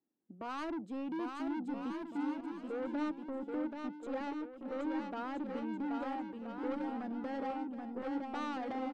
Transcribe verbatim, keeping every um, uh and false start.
बार जेड़ी चीज दिखी ओदा फोटो खिंचया कोई बार बिल्डिंग है कोई मंदिर है कोई पहाड़ है